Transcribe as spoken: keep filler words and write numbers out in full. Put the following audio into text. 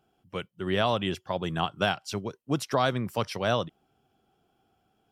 but the reality is probably not that. So what what's driving Fluxuality?